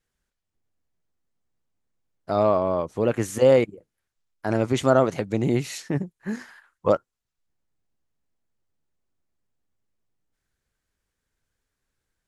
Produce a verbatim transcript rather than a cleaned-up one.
اه اه، فبقول لك ازاي انا ما فيش مره ما بتحبنيش. و-